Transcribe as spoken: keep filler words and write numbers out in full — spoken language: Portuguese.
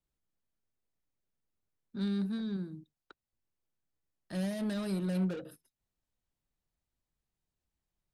Uhum. É, não, e lembra.